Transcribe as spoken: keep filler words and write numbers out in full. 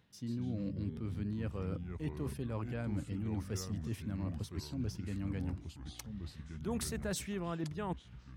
Si nous, on, on peut venir euh, étoffer leur gamme et nous nous faciliter finalement la prospection, bah, c'est gagnant-gagnant. Donc c'est à suivre, hein, les biens